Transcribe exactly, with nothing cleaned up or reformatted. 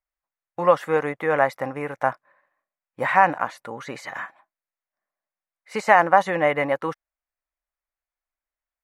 Ulos vyöryi työläisten virta, ja hän astuu sisään. Sisään väsyneiden ja tus